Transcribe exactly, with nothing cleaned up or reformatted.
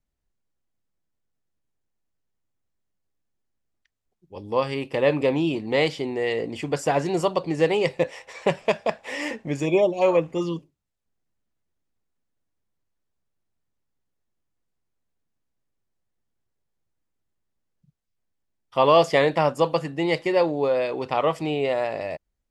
والله كلام جميل، ماشي ن- نشوف، بس عايزين نظبط ميزانية. ميزانية الأول تظبط. خلاص يعني انت هتظبط الدنيا كده و... وتعرفني